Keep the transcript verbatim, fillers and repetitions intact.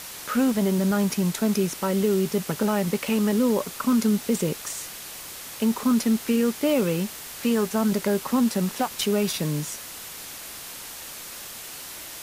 proven in the nineteen twenties by Louis de Broglie, and became a law of quantum physics. In quantum field theory, fields undergo quantum fluctuations.